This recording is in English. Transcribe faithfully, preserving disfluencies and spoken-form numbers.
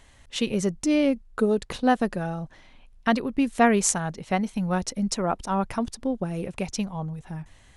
She is a dear, good, clever girl, and it would be very sad if anything were to interrupt our comfortable way of getting on with her.